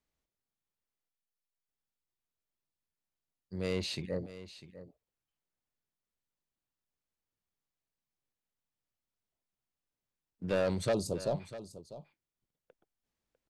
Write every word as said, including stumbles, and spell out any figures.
ماشي جامد. ماشي جامد. ده مسلسل ده صح؟ مسلسل صح؟